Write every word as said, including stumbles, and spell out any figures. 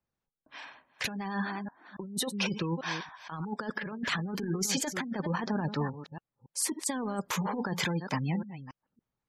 그러나 운 좋게도 암호가 그런 단어들로 시작한다고 하더라도 숫자와 부호가 들어있다면